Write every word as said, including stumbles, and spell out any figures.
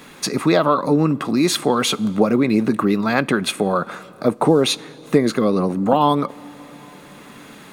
If we have our own police force, what do we need the Green Lanterns for? Of course, things go a little wrong.